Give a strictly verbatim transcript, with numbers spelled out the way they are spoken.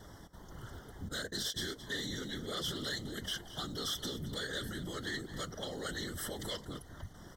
There is still a universal language understood by everybody, but already forgotten.